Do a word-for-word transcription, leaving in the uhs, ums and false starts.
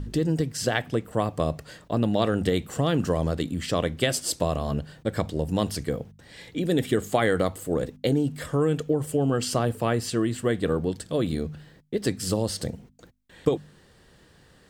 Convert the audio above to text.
didn't exactly crop up on the modern-day crime drama that you shot a guest spot on a couple of months ago. Even if you're fired up for it, any current or former sci-fi series regular will tell you it's exhausting. But